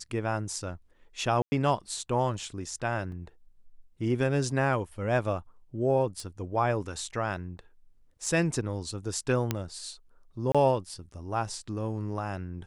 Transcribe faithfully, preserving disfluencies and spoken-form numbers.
give answer, shall we not staunchly stand, even as now forever, wards of the wilder strand, sentinels of the stillness, lords of the last lone land?